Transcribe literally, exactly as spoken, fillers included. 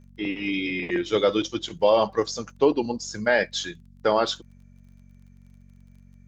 e jogador de futebol é uma profissão que todo mundo se mete. Então, acho que